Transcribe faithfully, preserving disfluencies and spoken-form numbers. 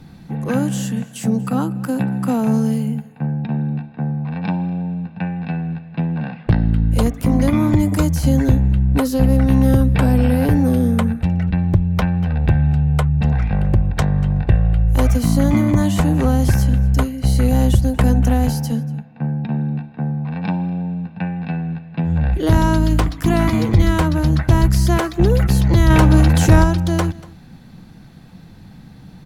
Лучше, чем кока-колы. Едким дымом никотина, не зови меня Полина. Это все не в нашей власти, ты сияешь на контрасте. Левый край неба, так согнуть мне бы, чёрта.